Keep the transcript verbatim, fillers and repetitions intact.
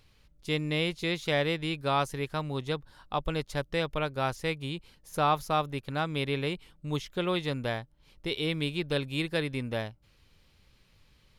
चेन्नई च शैह्‌रै दी गास रेखा मूजब अपने छत्तै उप्परा गासै गी साफ-साफ दिक्खना मेरे लेई मुश्कल होई जंदा ऐ ते एह् मिगी दलगीर करी दिंदा ऐ।